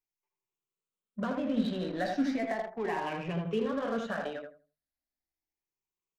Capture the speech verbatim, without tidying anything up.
Va dirigir la Societat Coral Argentina de Rosario.